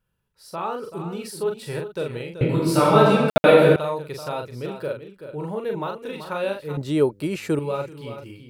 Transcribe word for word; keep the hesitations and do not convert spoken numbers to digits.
साल उन्नीस सौ छिहत्तर में कुछ सामाजिक कार्यकर्ताओं के साथ मिलकर उन्होंने मातृछाया एनजीओ की शुरुआत की थी।